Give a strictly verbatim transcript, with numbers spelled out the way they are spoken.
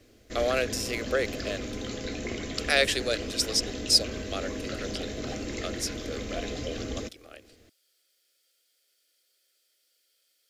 I wanted to take a break, and I actually went and just listened to some modern King Crimson on the Radical Monkey Mind.